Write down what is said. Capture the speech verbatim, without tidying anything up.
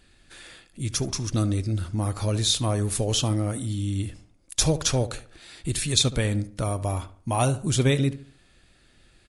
i to tusind nitten. Mark Hollis var jo forsanger i Talk Talk, et firser-band, der var meget usædvanligt.